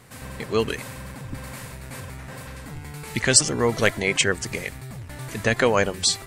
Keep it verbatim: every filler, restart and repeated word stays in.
It will be. Because of the roguelike nature of the game, the deco items